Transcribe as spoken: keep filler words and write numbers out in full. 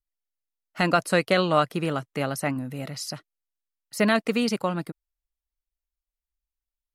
Hän katsoi kelloa kivilattialla sängyn vieressä. Se näytti viisi kolmekymmentä.